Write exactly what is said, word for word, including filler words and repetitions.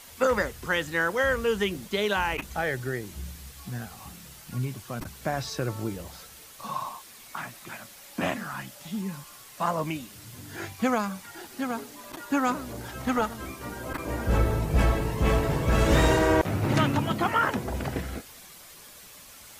Move it, prisoner. We're losing daylight. I agree. Now, we need to find a fast set of wheels. Oh, I've got a better idea. Follow me. Hurrah, hurrah, hurrah, hurrah. Come on, come on, come on!